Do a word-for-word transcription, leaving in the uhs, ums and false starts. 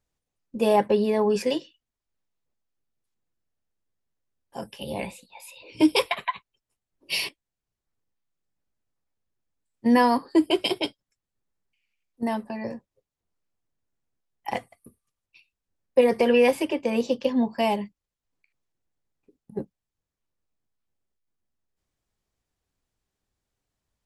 de apellido Weasley. Ok, ahora sí, ya sé. No, no, pero, ah, pero te olvidaste que te dije que es mujer.